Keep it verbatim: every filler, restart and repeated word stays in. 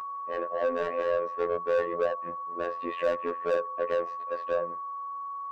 and on my hands they will bear you up, lest you strike your foot against a stone.